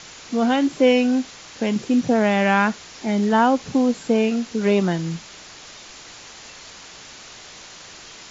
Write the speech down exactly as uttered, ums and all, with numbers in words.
Mohan Singh, Quentin Pereira, and Lau Pu Seng Raymond.